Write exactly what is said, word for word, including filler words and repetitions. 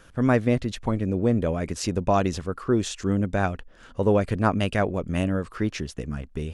From my vantage point in the window, I could see the bodies of her crew strewn about, although I could not make out what manner of creatures they might be.